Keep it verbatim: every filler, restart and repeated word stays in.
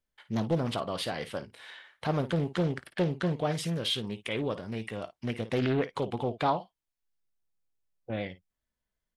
能不能找到下一份。他们更更更更关心的是你给我的那个那个 daily rate 够不够高。对